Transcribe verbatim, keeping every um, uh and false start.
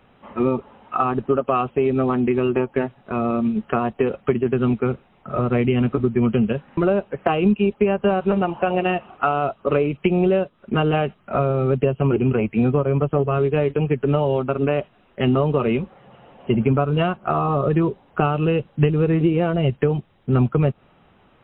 അടുത്തൂടെ pass ചെയ്യുന്ന വണ്ടികളുടെ ഒക്കെ കാറ്റ് പിടിച്ചിട്ട് നമുക്ക് റൈഡ് ചെയ്യാനൊക്കെ ബുദ്ധിമുട്ടുണ്ട്. നമ്മൾ ടൈം കീപ്പ് ചെയ്യാത്ത കാരണം നമുക്ക് അങ്ങനെ റേറ്റിംഗിൽ നല്ല വ്യത്യാസം വരും. റേറ്റിംഗ് കുറയുമ്പോൾ സ്വാഭാവികമായിട്ടും കിട്ടുന്ന ഓർഡറിന്റെ എണ്ണവും കുറയും. ശരിക്കും പറഞ്ഞാൽ ഒരു കാറിൽ ഡെലിവറി ചെയ്യുകയാണ് ഏറ്റവും നമുക്ക്